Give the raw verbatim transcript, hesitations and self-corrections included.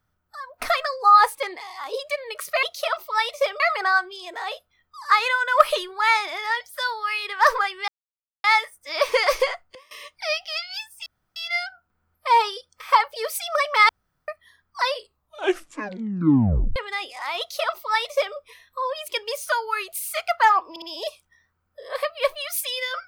I'm kind of lost, and uh, he didn't expect. I can't find him on me, and I, I don't know where he went, and I'm so worried about my master. Have you seen him? Hey, have you seen my master? I, I found him, and I, I can't find him. Oh, he's gonna be so worried, sick about me. Have you, have you seen him?